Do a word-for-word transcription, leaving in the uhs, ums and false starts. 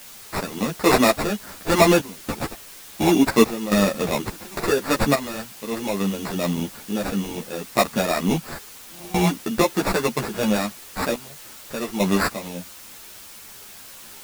fajnie. To znaczy, że mamy i utworzymy rączkę. Zaczynamy rozmowy między nami i naszymi partnerami. I do pierwszego posiedzenia Sejmu te rozmowy zostaną